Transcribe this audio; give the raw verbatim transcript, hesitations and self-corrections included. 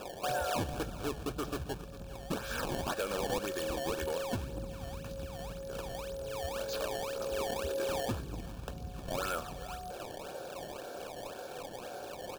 I don't know what anything, you woody boy. That's how I don't know what to do. I don't know.